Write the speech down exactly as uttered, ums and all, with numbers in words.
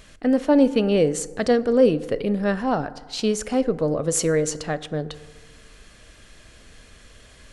And the funny thing is, I don't believe that in her heart she is capable of a serious attachment.